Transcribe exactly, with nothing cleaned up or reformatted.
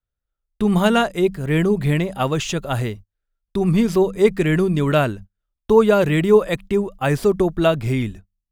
तुम्हाला एक रेणू घेणे आवश्यक आहे, तुम्ही जो एक रेणू निवडाल तो या रेडिओॲक्टिव्ह आयसोटोपला घेईल.